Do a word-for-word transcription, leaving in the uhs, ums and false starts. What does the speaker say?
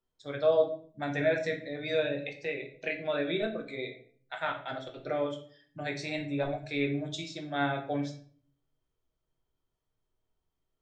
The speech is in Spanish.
sobre todo mantener este, eh, vida- este ritmo de vida, porque ajá, a nosotros nos exigen, digamos que muchísima